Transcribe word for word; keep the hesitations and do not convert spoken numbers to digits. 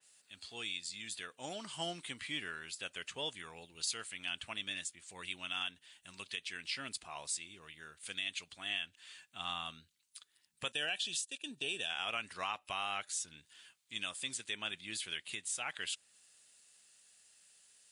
employees used their own home computers that their twelve-year-old was surfing on twenty minutes before he went on and looked at your insurance policy or your financial plan. Um, but they're actually sticking data out on Dropbox and, you know, things that they might have used for their kids' soccer school.